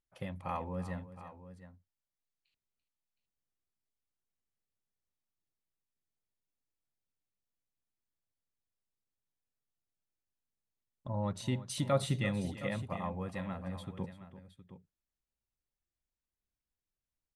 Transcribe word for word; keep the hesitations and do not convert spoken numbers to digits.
can power 这样。哦，七七到七点五 km per hour 这样啦，那个速度。